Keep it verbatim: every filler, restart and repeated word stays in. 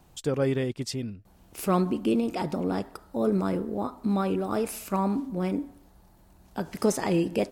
Sterayre kitsin. From beginning, I don't like all my my life from when, uh, because I get